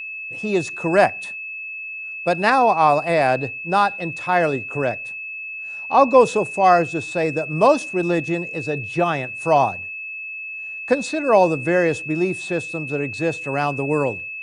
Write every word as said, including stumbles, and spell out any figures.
he is correct. But now I'll add, not entirely correct. I'll go so far as to say that most religion is a giant fraud. Consider all the various belief systems that exist around the world.